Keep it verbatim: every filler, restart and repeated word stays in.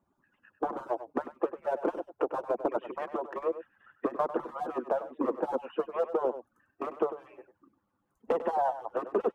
unos veinte días atrás tomamos conocimiento que en otros lugares del país estaba sucediendo esto, esta empresa